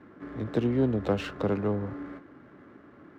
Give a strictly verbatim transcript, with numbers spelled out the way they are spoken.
интервью наташа королева